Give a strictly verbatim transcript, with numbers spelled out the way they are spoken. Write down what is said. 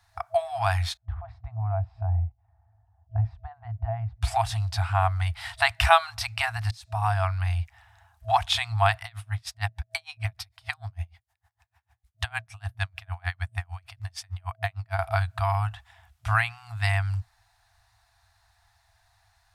are always twisting what I say. They spend their days plotting to harm me. They come together to spy on me, watching my every step, eager to kill me. Don't let them get away with their wickedness in your anger, O God. Bring them